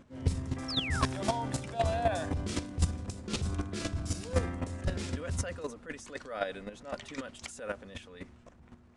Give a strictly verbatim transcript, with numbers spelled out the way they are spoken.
Go home to Bel Air. The Duet Cycle is a pretty slick ride, and there's not too much to set up initially.